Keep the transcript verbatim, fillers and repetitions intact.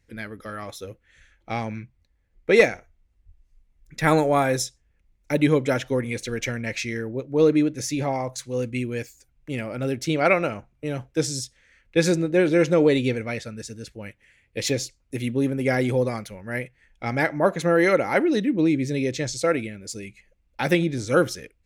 in that regard also. Um, but yeah, talent wise, I do hope Josh Gordon gets to return next year. W- will it be with the Seahawks? Will it be with, you know, another team? I don't know. You know, this is, this is, there's, there's no way to give advice on this at this point. It's just, if you believe in the guy, you hold on to him, right? Um, Marcus Mariota, I really do believe he's going to get a chance to start again in this league. I think he deserves it.